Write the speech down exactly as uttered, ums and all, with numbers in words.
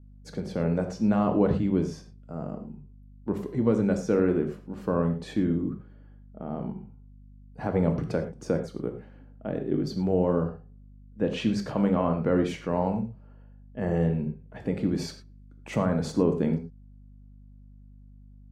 is concerned, that's not what he was. Um, ref- he wasn't necessarily referring to um, having unprotected sex with her. I, it was more that she was coming on very strong, and I think he was trying to slow things